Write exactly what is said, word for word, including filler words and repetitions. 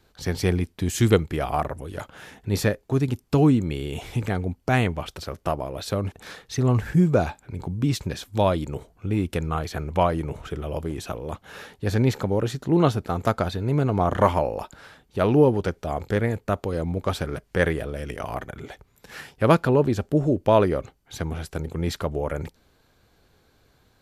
sen siihen liittyy syvempiä arvoja, niin se kuitenkin toimii ikään kuin päinvastaisella tavalla. Se on, sillä on hyvä niin kuin business-vainu, liikennaisen vainu sillä Loviisalla. Ja se niskavuori sitten lunastetaan takaisin nimenomaan rahalla ja luovutetaan perinnetapojen mukaiselle perijälle eli aarnelle. Ja vaikka Loviisa puhuu paljon semmoisesta niin kuin niskavuoren